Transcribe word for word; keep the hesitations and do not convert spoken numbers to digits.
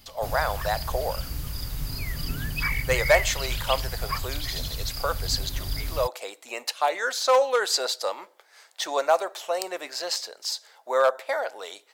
around that core. They eventually come to the conclusion its purpose is to relocate the entire solar system to another plane of existence, where apparently